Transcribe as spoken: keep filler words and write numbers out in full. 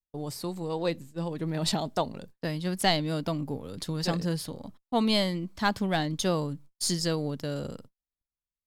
我舒服的位置之后，我就没有想要动了。对，就再也没有动过了，除了上厕所。后面他突然就指着我的